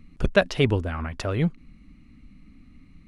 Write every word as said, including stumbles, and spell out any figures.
Put that table down, I tell you.